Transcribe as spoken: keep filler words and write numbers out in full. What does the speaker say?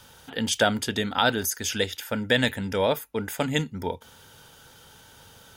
entstammte dem Adelsgeschlecht von Benekendorff und von Hindenburg.